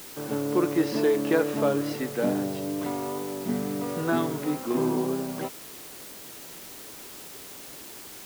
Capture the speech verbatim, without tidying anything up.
porque sei que a falsidade não vigora.